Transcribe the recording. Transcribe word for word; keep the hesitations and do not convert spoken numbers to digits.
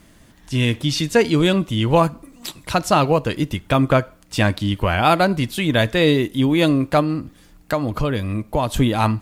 其实在游泳池我较早我就一直感觉真奇怪啊！咱伫水内底游泳，敢敢有可能挂喙暗？